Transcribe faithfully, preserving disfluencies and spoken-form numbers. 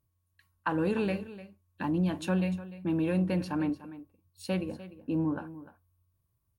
Al oírle, la niña Chole me miró intensamente, seria y muda.